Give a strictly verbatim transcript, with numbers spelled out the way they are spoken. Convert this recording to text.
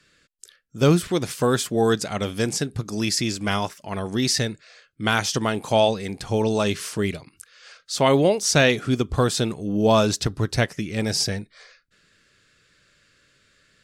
Those were the first words out of Vincent Puglisi's mouth on a recent mastermind call in Total Life Freedom. So I won't say who the person was to protect the innocent.